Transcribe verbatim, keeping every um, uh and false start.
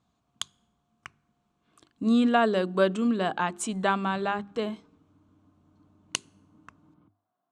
Nyi la le gbe ɖum le atidama la te.